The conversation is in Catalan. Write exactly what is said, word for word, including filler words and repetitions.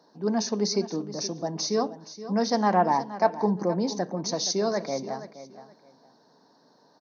d'una sol·licitud de subvenció no generarà cap compromís de concessió d'aquella.